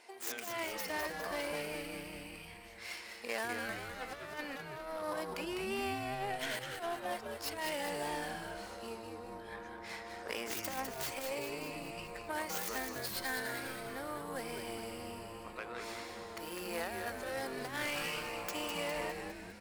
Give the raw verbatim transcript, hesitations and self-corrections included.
Skies are gray. You'll never know, dear, how much I love you. Please don't take my sunshine away. The other night, dear,